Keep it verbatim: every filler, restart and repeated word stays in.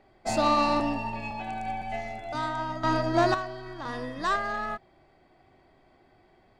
Song. La la la la la.